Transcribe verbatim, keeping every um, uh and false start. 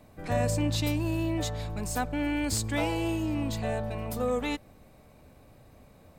Passing change when something strange happened. Glory.